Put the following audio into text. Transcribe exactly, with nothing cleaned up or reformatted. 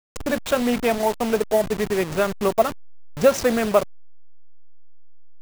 Description మీకు ఏం అవసరం లేదు కాంపిటేటివ్ ఎగ్జామ్స్ లోపల. Just remember